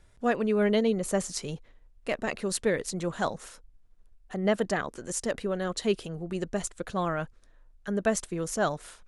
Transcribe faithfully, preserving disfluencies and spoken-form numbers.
Write when you are in any necessity, get back your spirits and your health, and never doubt that the step you are now taking will be the best for Clara, and the best for yourself.